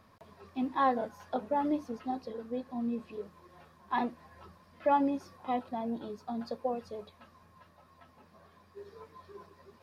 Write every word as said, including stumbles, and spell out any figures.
In Alice, a promise is not a read-only view, and promise pipelining is unsupported.